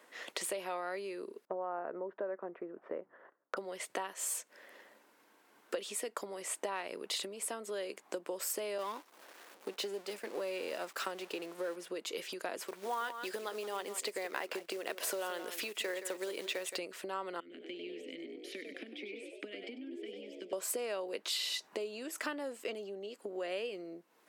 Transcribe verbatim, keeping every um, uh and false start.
to say how are you, uh, most other countries would say ¿Cómo estás? But he said ¿Cómo estai?, which to me sounds like the poseo, which is a different way of conjugating verbs, which if you guys would want, you can let me know on Instagram. I could do an episode on in the future. It's a really interesting phenomenon that they use in certain countries. But I did notice they use the poseo, which they use kind of in a unique way in